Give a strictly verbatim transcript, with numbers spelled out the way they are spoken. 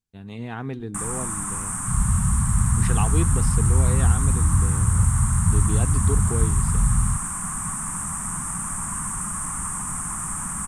يعني ايه عامل اللي هو ال- مش العبيط، بس اللي هو ايه عامل اللي بيأدي الدور كويس يعني.